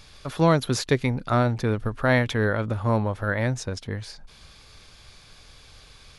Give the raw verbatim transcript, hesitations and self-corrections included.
Florence was sticking on to the proprietor of the home of her ancestors.